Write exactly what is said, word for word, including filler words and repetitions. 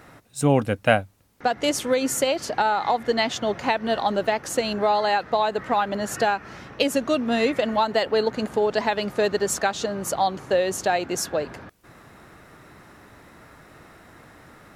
ਜ਼ੋਰ ਦਿੱਤਾ ਹੈ। But this reset uh, of the National Cabinet on the vaccine rollout by the Prime Minister is a good move and one that we're looking forward to having further discussions on Thursday this week.